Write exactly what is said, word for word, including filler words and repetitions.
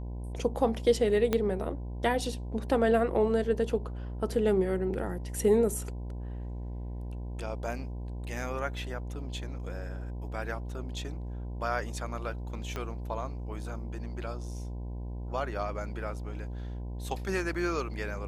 çok komplike şeylere girmeden. Gerçi muhtemelen onları da çok hatırlamıyorumdur artık. Senin nasıl? Ya ben genel olarak şey yaptığım için, e, Uber yaptığım için bayağı insanlarla konuşuyorum falan. O yüzden benim biraz var ya, ben biraz böyle sohbet edebiliyorum genel